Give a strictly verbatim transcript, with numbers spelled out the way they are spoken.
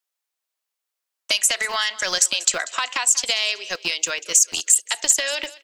Thanks, everyone, for listening to our podcast today. We hope you enjoyed this week's episode.